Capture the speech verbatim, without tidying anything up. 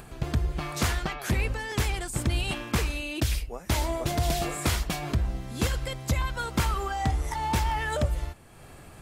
Trying to creep a little sneak peek. What? What? You could travel the world.